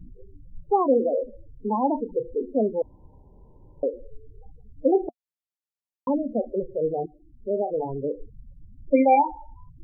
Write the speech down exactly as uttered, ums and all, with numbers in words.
பாருங்கள், நாடகத்திற்கு செல்வோம். செல்வம் நெதர்லாந்து. பிள்ளையா